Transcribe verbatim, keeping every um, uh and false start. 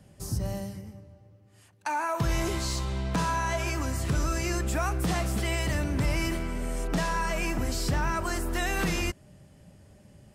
I wish I was who you drunk texted at midnight. Wish I was the